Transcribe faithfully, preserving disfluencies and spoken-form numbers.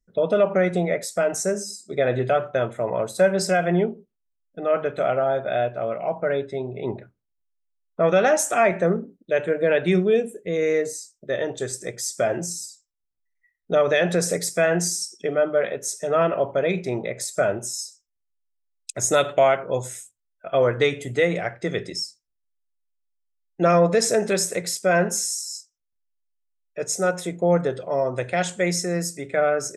Total operating expenses, we're going to deduct them from our service revenue in order to arrive at our operating income. Now, the last item that we're going to deal with is the interest expense. Now, the interest expense, remember, it's a non-operating expense. It's not part of our day-to-day activities. Now, this interest expense, it's not recorded on the cash basis because